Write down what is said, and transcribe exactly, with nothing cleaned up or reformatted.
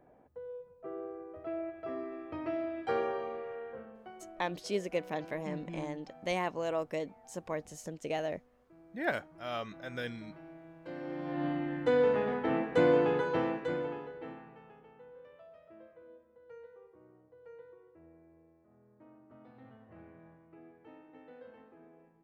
Um, she's a good friend for him, mm-hmm. and they have a little good support system together. Yeah, um, and then...